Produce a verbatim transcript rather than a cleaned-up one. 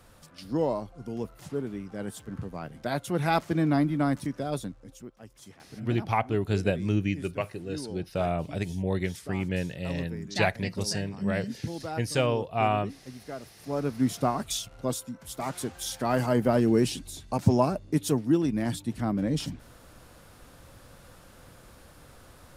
draw the liquidity that it's been providing. That's what happened in ninety-nine, two thousand. It's what I see happening really now. Popular because of that movie, The Bucket List, with um, I think Morgan Freeman and Jack Nicholson, right? And so um, and you've got a flood of new stocks, plus the stocks at sky high valuations, up a lot. It's a really nasty combination.